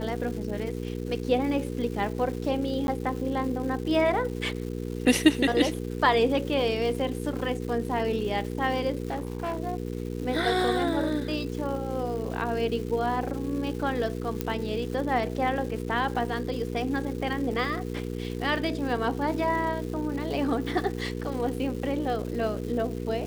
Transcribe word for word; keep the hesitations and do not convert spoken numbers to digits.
sala de profesores me quieran explicar por qué mi hija está afilando una piedra. ¿No les parece que debe ser su responsabilidad saber estas cosas? Me tocó, mejor dicho, averiguarme con los compañeritos a ver qué era lo que estaba pasando y ustedes no se enteran de nada. Mejor dicho, mi mamá fue allá como una leona, como siempre lo, lo, lo fue.